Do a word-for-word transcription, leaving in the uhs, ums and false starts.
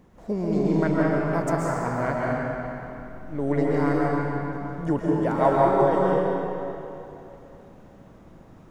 พรุ่งนี้มันวันราชการนะรู้หรือยังหยุดยาวด้วย